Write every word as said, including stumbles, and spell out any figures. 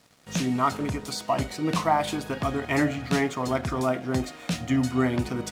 So you're not going to get the spikes and the crashes that other energy drinks or electrolyte drinks do bring to the